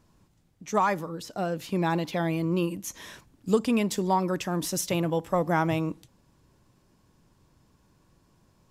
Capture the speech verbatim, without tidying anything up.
drivers of humanitarian needs. Looking into longer-term sustainable programming